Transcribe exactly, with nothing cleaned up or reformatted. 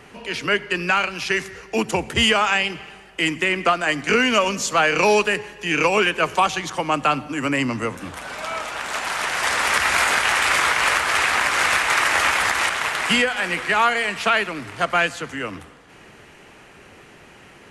geschmückte Narrenschiff Utopia ein, in dem dann ein Grüner und zwei Rote die Rolle der Faschingskommandanten übernehmen würden. Hier eine klare Entscheidung herbeizuführen.